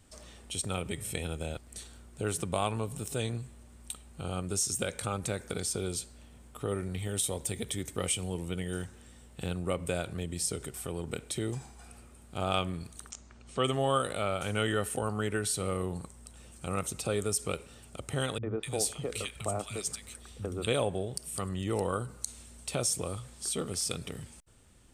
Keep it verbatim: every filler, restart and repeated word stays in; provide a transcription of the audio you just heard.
Just not a big fan of that. There's the bottom of the thing. Um, this is that contact that I said is corroded in here, so I'll take a toothbrush and a little vinegar and rub that and maybe soak it for a little bit too. Um, furthermore, uh, I know you're a forum reader, so I don't have to tell you this, but apparently this whole kit, kit of plastic, of plastic is available from your Tesla service center.